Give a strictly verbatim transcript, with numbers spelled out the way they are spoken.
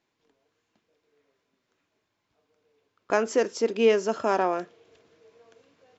концерт сергея захарова